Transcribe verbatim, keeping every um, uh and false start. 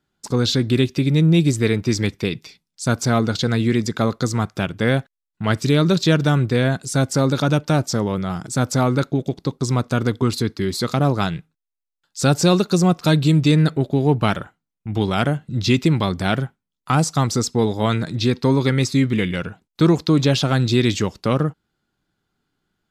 кылышы керектигинин негиздерин тизмектейт. Социалдык жана юридикалык кызматтарды, материалдык жардамды, социалдык адаптациялоону, социалдык укуктук кызматтарды көрсөтүүсү каралган. Социалдык кызматка кимдин укугу бар? Булар жетим балдар, аз камсыз болгон же толук эмес үй бүлөлөр, туруктуу жашаган жери жоктор,